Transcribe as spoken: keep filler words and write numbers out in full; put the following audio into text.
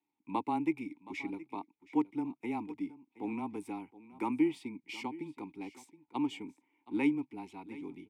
ꯃꯄꯥꯟꯗꯒꯤ ꯄꯨꯁꯤꯜꯂꯛꯄ ꯄꯣꯠꯂꯝ ꯑꯌꯥꯝꯕꯗꯤ ꯄꯥꯎꯅꯥ ꯕꯖꯥꯔ, ꯒꯝꯚꯤꯔ ꯁꯤꯡ ꯁꯣꯄꯤꯡ ꯀꯝꯄ꯭ꯂꯦꯛꯁ ꯑꯃꯁꯨꯡ ꯂꯩꯃ ꯄ꯭ꯂꯥꯖꯥꯗ ꯌꯣꯜꯂꯤ꯫